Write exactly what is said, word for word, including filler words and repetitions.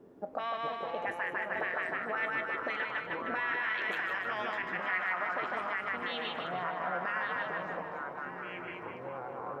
แล้วก็เอกสารต่างๆว่าเคยรับบ้างเอกสารรับรองการทำงานเขาว่าเคยทำงานที่นี่มีผลงานอะไรบ้าง